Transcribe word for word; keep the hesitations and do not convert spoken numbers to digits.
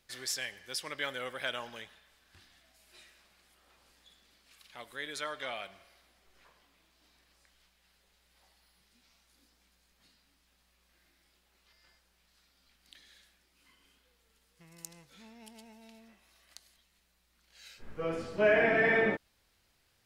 as we sing. This one will be on the overhead only. How great is our God. The slave